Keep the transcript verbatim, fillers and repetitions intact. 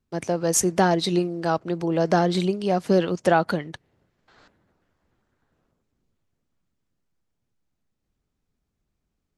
मतलब ऐसे दार्जिलिंग आपने बोला, दार्जिलिंग या फिर उत्तराखंड?